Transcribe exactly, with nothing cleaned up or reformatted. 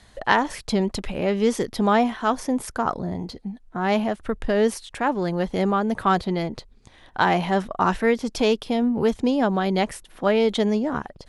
asked him to pay a visit to my house in Scotland. I have proposed traveling with him on the continent. I have offered to take him with me on my next voyage in the yacht.